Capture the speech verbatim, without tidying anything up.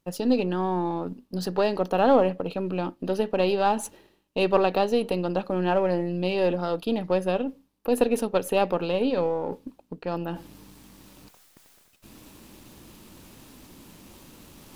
sensación de que no, no se pueden cortar árboles, por ejemplo. Entonces por ahí vas eh, por la calle y te encontrás con un árbol en el medio de los adoquines, ¿puede ser? ¿Puede ser que eso por- sea por ley o, o qué onda?